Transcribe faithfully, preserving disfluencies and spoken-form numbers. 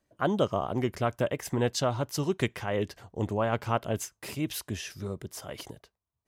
Anderer angeklagter Ex-Manager hat zurückgekeilt und Wirecard als Krebsgeschwür bezeichnet.